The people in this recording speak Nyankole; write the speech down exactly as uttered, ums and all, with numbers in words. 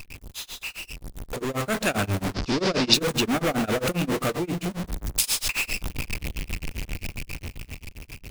Olwakataano iwe bariija kugyema abaana bato mu muka gwaitu.